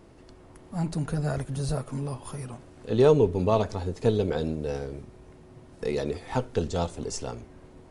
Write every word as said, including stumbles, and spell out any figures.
وأنتم كذلك، جزاكم الله خيرا. اليوم أبو مبارك راح نتكلم عن يعني حق الجار في الإسلام.